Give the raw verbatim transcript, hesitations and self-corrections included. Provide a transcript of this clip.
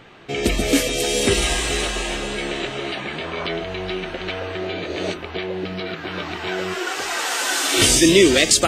The new Xbox